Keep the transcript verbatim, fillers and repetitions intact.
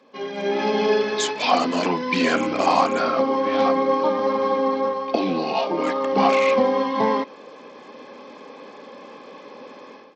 سبحان ربي الأعلى وبحمده. الله أكبر.